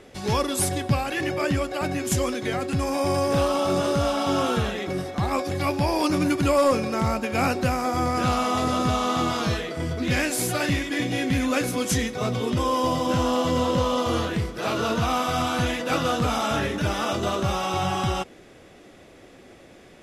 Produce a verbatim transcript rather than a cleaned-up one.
Горский парень поет, а девчонка одной. А в кого он влюблен, отгадай. Вместо имени милой звучит под луной. Да-ла-лай, да-ла-лай, да-ла-лай.